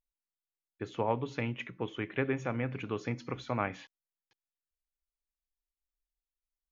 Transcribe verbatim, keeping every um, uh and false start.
Pessoal docente que possui credenciamento de docentes profissionais.